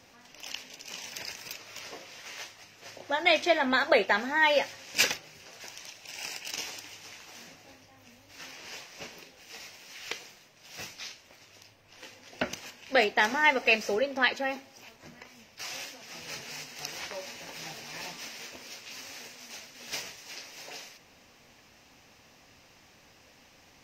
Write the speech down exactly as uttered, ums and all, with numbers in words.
Mã này trên là mã bảy tám hai ạ. bảy tám hai và kèm số điện thoại cho em.